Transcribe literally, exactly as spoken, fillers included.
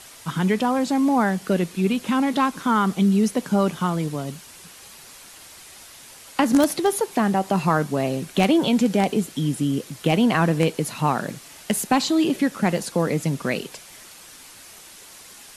one hundred dollars or more, go to beauty counter dot com and use the code Hollywood. As most of us have found out the hard way, getting into debt is easy, getting out of it is hard, especially if your credit score isn't great.